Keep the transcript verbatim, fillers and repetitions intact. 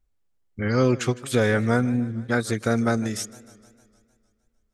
Ya, çok güzel ya. Ben gerçekten ben de